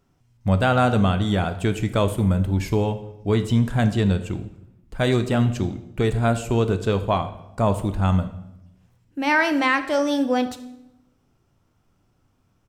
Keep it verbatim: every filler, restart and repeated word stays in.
抹大拉的玛利亚就去告诉门徒说，我已经看见了主。他又将主对他说的这话告诉他们。Mary Magdalene went